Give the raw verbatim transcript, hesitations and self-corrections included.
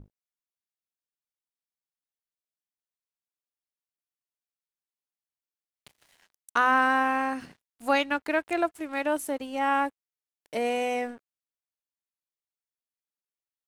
Ah, bueno, creo que lo primero sería eh,